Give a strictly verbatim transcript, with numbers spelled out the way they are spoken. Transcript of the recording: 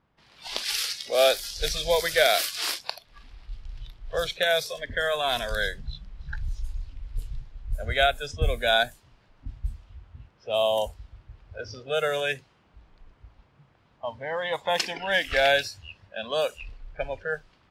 But this is what we got. First cast on the Carolina rigs. And we got this little guy. So this is literally a very effective rig, guys. And look, come up here.